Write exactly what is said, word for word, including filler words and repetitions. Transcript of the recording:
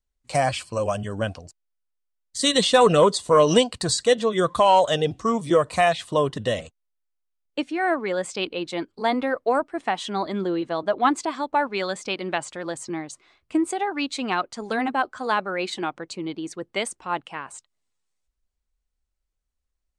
cash flow on your rentals. See the show notes for a link to schedule your call and improve your cash flow today. If you're a real estate agent, lender, or professional in Louisville that wants to help our real estate investor listeners, consider reaching out to learn about collaboration opportunities with this podcast.